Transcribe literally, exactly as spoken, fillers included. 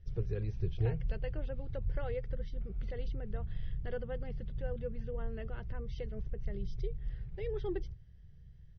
specjalistycznie. Tak, dlatego, że był to projekt, który pisaliśmy do Narodowego Instytutu Audiowizualnego, a tam siedzą specjaliści, no i muszą być